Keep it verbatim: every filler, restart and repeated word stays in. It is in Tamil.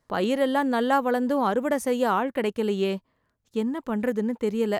பயிரெல்லாம் நல்லா வளந்தும் அறுவடை செய்ய ஆள் கிடைக்கலையே, என்ன பண்றதுன்னு தெரியல.